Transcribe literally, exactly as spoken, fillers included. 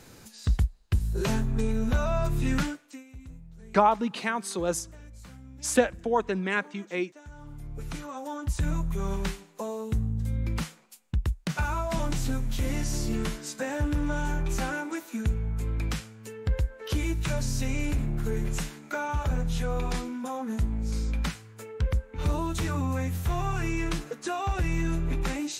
Let me love you deeply. Godly counsel as set forth in Matthew eight. With you I want to grow old. I want to kiss you, spend my time with you. Keep your secrets, guard your moments. Hold you, wait for you, adore you, be patient.